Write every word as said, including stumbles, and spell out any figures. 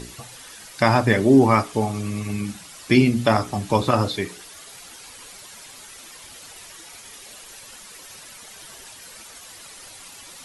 cajas de agujas, con pintas, con cosas así.